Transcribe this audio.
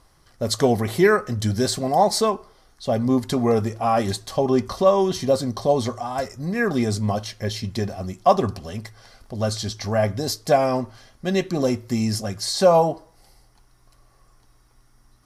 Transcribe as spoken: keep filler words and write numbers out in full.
Let's go over here and do this one also. So I move to where the eye is totally closed. She doesn't close her eye nearly as much as she did on the other blink. But let's just drag this down, manipulate these like so.